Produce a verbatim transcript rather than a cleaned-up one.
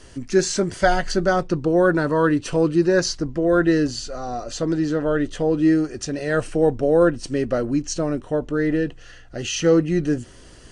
Just some facts about the board, and I've already told you this. The board is, uh, some of these I've already told you. It's an Air four board. It's made by Wheatstone Incorporated. I showed you the